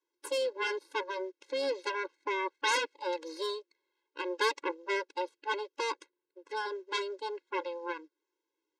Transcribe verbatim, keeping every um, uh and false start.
T one seven three zero four five eight Z and date of birth is twenty-third June nineteen forty-one.